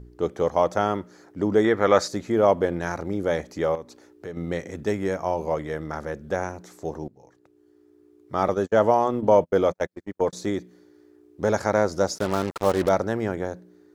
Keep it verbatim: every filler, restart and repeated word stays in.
دکتر حاتم لوله پلاستیکی را به نرمی و احتیاط به معده آقای مودت فرو برد. مرد جوان با بلا تکلیفی پرسید: بالاخره از دست من کاری بر نمی آید؟